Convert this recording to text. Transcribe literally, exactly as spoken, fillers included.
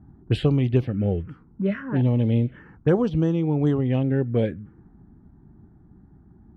There's so many different molds. Yeah. You know what I mean? There was many when we were younger, but